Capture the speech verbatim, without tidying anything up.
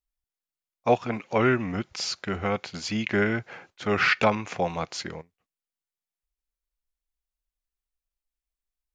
Auch in Olmütz gehört Siegel zur Stammformation.